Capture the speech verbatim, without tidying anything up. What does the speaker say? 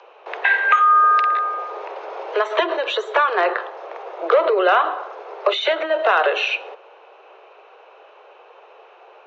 Następny przystanek Godula, osiedle Paryż.